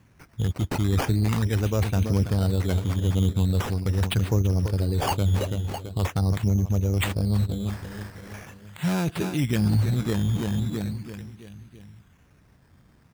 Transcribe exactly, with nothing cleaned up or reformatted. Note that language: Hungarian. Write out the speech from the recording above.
Egy kicsi, és hogy igazából azt látom, hogy tényleg az lehet, hogy az, amit mondasz, hogy ez csak forgalomterelésre használható mondjuk Magyarországon. Hát igen, igen, igen, igen.